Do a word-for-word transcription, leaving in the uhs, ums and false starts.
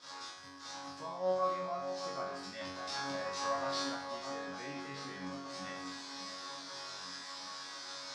これは私がですね、えー、私が聞いているベイエフエムですね。